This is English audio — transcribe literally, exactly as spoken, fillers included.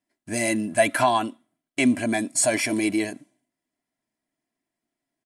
then they can't implement social media